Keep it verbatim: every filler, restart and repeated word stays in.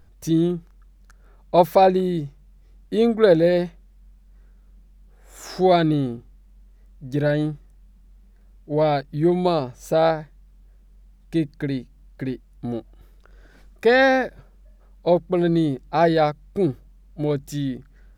Ti ofali ingwele fuani jirai wa yuma sa kikrikri mu ke okpulni ayaku moti